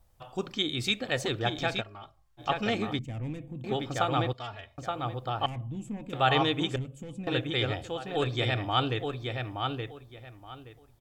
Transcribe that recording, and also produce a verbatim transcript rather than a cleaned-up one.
खुद की इसी तरह से व्याख्या करना, अपने ही विचारों में खुद को फंसाना होता है फंसाना होता है आप दूसरों के बारे में भी गलत सोचने लगते हैं और यह मान ले और यह मान ले और यह मान ले